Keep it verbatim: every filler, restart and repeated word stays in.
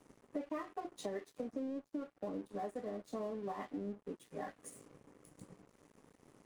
The Catholic Church continued to appoint residential Latin patriarchs.